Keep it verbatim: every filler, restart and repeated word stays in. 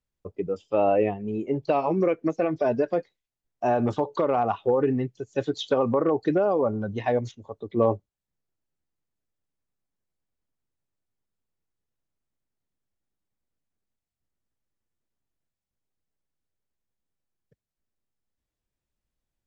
وكده. فيعني انت عمرك مثلا في اهدافك آه، مفكر على حوار ان انت تسافر تشتغل بره وكده، ولا دي حاجه مش مخطط لها؟